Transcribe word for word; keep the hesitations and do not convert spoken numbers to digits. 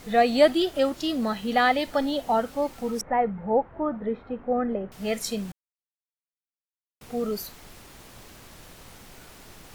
र यदि एउटी महिलाले पनि अर्को पुरुषलाई भोगको दृष्टिकोणले हेर्छिन्, पुरुष